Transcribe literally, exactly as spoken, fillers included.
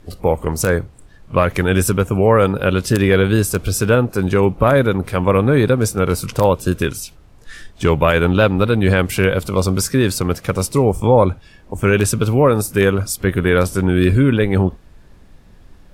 bakom sig. Varken Elizabeth Warren eller tidigare vicepresidenten Joe Biden kan vara nöjda med sina resultat hittills. Joe Biden lämnade New Hampshire efter vad som beskrivs som ett katastrofval, och för Elizabeth Warrens del spekuleras det nu i hur länge hon